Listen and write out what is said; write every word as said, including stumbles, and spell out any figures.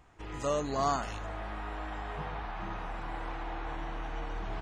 the line.